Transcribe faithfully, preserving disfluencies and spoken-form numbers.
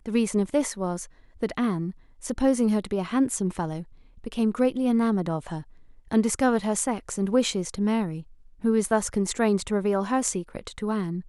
The reason of this was that Anne, supposing her to be a handsome fellow, became greatly enamoured of her, and discovered her sex and wishes to Mary, who was thus constrained to reveal her secret to Anne.